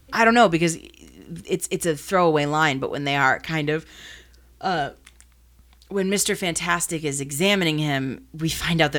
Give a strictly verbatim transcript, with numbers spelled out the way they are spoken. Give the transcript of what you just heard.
I don't know, because it's it's a throwaway line, but when they are kind of, uh, when Mister Fantastic is examining him, we find out that